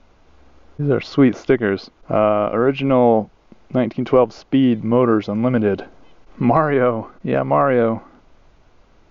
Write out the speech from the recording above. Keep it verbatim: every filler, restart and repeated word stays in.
These are sweet stickers. Uh, original nineteen twelve Speed Motors Unlimited. Mario. Yeah, Mario.